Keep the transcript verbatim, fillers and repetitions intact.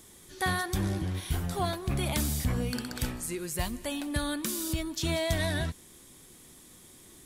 Tan thoáng thấy em cười, dịu dàng tay nón nghiêng che.